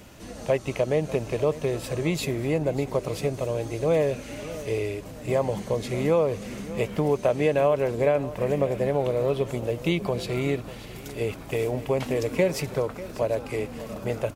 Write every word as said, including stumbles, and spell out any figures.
Prácticamente entre lote de servicio y vivienda mil cuatrocientos noventa y nueve, eh, digamos, consiguió. Estuvo también ahora el gran problema que tenemos con el arroyo Pindaití, conseguir este, un puente del ejército para que mientras